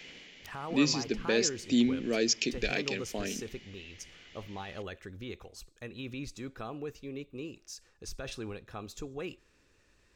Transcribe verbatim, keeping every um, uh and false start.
How this is the best Team Rise kit that I can find. Specific needs of my electric vehicles. And E Vs do come with unique needs, especially when it comes to weight.